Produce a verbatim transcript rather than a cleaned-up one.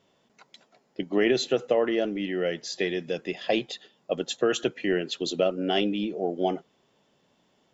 The greatest authority on meteorites stated that the height of its first appearance was about ninety or one